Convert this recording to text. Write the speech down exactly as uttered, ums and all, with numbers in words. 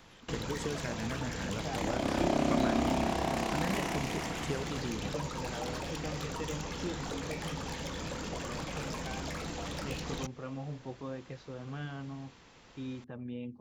เป็นผู้เชี่ยวชาญในด้านอาหารแล้วแต่ว่าประมาณนี้เพราะนั้นเนี่ยคุณคิดเคี้ยวดีๆต้องkalau sedang sedang kecil esto compramos un poco de queso de mano y también